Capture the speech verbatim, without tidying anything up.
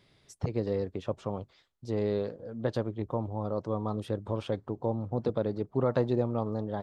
থেকে যায় আর কি সব সময়, যে বেচা বিক্রি কম হওয়ার অথবা মানুষের ভরসা একটু কম হতে পারে, যে পুরাটাই যদি আমরা অনলাইনে